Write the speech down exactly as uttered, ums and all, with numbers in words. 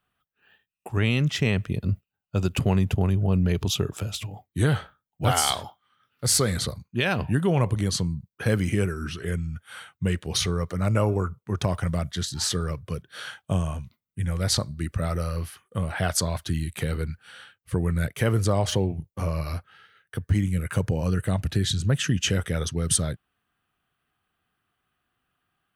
grand champion of the twenty twenty-one Maple Syrup Festival. Yeah. Wow. That's, that's saying something. Yeah. You're going up against some heavy hitters in maple syrup. And I know we're, we're talking about just the syrup, but, um, you know, that's something to be proud of. Uh, hats off to you, Kevin, for winning that. Kevin's also uh, competing in a couple other competitions. Make sure you check out his website.